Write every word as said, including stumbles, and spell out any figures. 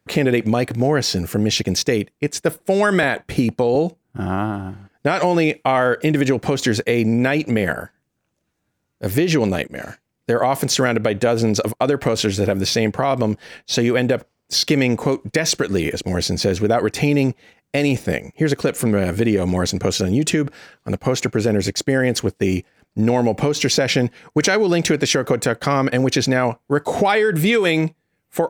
candidate Mike Morrison from Michigan State. It's the format, people. Ah. Not only are individual posters a nightmare, a visual nightmare, they're often surrounded by dozens of other posters that have the same problem. So you end up skimming, quote, desperately, as Morrison says, without retaining anything. Here's a clip from a video Morrison posted on YouTube on the poster presenter's experience with the normal poster session, which I will link to at the show code dot com and which is now required viewing for